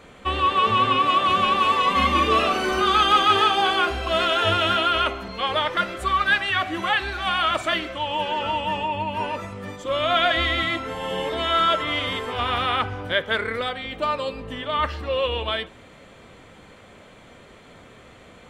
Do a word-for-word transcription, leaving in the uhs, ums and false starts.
E per la vita non ti lascio mai.